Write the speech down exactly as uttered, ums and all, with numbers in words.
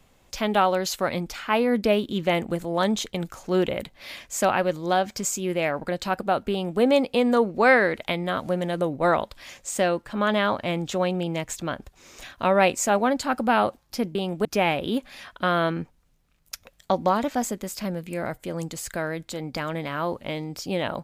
ten dollars for an entire day event with lunch included. So I would love to see you there. We're going to talk about being women in the Word and not women of the world. So come on out and join me next month. All right, so I want to talk about to being day. Um, a lot of us at this time of year are feeling discouraged and down and out and, you know,